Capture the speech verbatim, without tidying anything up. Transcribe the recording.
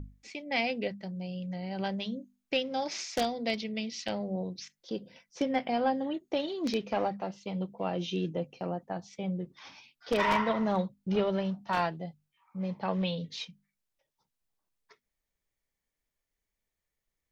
se nega também, né? Ela nem tem noção da dimensão, que se, ela não entende que ela está sendo coagida, que ela está sendo, querendo ou não, violentada mentalmente.